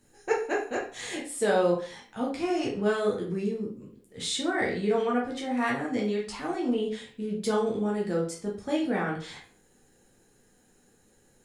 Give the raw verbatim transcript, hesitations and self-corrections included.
So, okay, well, we sure you don't want to put your hat on, then you're telling me you don't want to go to the playground.